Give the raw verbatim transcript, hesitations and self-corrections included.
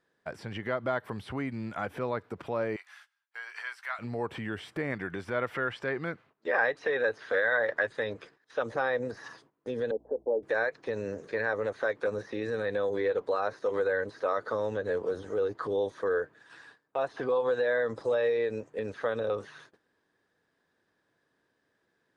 Since you got back from Sweden, I feel like the play has gotten more to your standard. Is that a fair statement? Yeah, I'd say that's fair. I, I think sometimes even a trip like that can, can have an effect on the season. I know we had a blast over there in Stockholm, and it was really cool for us to go over there and play in, in front of